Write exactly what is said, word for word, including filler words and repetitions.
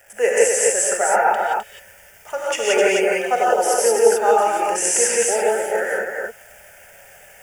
This, said Kraft, punctuating a puddle of spilled coffee with a stiff forefinger.